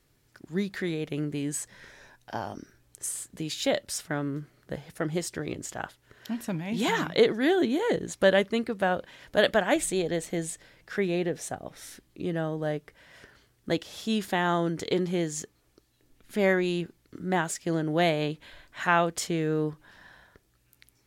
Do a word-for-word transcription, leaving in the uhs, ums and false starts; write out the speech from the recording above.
recreating these um, s- these ships from the from history and stuff. That's amazing. Yeah, it really is. But I think about, but but I see it as his creative self. You know, like like he found in his very masculine way how to